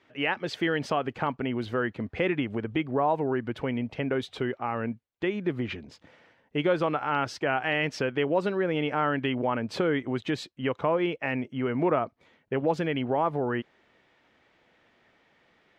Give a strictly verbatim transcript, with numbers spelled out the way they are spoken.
The atmosphere inside the company was very competitive, with a big rivalry between Nintendo's two R and D divisions. He goes on to ask, uh, answer, there wasn't really any R and D one and two. It was just Yokoi and Uemura. There wasn't any rivalry.